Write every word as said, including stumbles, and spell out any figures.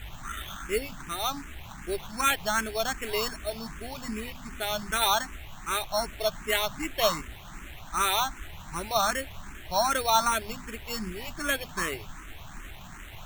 एहिठाम कोकुआ जानवरक लेल अनुकूल नीति शानदार आ अप्रत्याशित अछि आ हमर फर वाला मित्र के नीक लगतै।